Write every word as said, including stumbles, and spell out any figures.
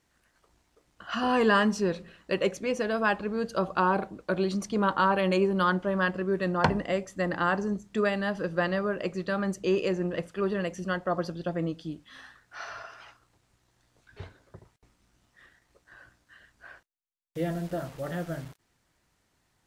Hi, Lancer. Let X be a set of attributes of R relation schema R and A is a non-prime attribute and not in X, then R is in two N F if whenever X determines A is in X closure and X is not proper subset of any key. Hey Ananta, what happened?